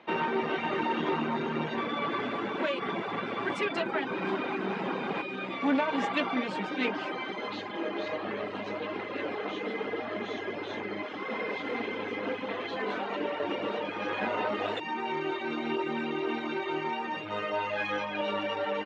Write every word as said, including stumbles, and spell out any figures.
Wait, we're too different. We're not as different as you think.